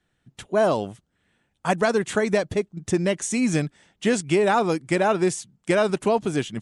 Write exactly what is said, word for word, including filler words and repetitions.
twelve, I'd rather trade that pick to next season. Just get out of the get out of this get out of the twelve position.